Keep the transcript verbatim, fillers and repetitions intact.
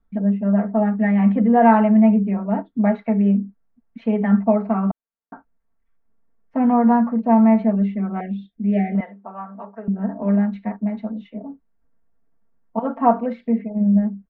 çalışıyorlar falan filan. Yani kediler alemine gidiyorlar. Başka bir şeyden, portaldan. Sonra oradan kurtarmaya çalışıyorlar diğerleri falan. O kızı oradan çıkartmaya çalışıyor. O da tatlış bir filmdi.